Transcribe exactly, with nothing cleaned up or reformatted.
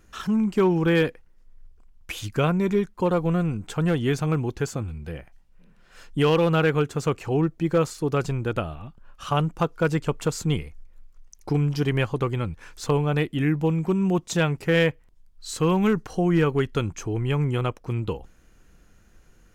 한겨울에 비가 내릴 거라고는 전혀 예상을 못했었는데 여러 날에 걸쳐서 겨울비가 쏟아진 데다 한파까지 겹쳤으니 굶주림에 허덕이는 성안의 일본군 못지않게 성을 포위하고 있던 조명연합군도